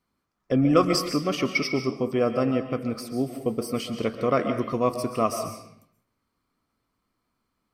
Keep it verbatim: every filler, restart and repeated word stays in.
Emilowi z trudnością przyszło wypowiadanie pewnych słów w obecności dyrektora i wychowawcy klasy.